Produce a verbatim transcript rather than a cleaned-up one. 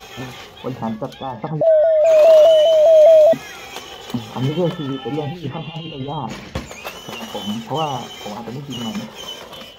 บริหารจัดการทรัพยากรอันนี้ก็คือเป็นเรื่องที่ค่อนข้างที่จะยากสำหรับผมเพราะว่าผมอาจจะไม่จริงมัน